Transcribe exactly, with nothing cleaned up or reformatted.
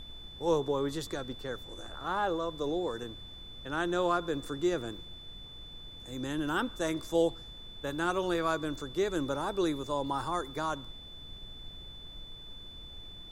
Oh boy, we just got to be careful of that. I love the Lord, and, and I know I've been forgiven. Amen. And I'm thankful that not only have I been forgiven, but I believe with all my heart God